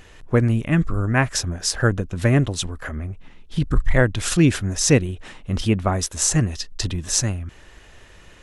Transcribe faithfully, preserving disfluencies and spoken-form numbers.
When the Emperor Maximus heard that the Vandals were coming, he prepared to flee from the city, and he advised the Senate to do the same.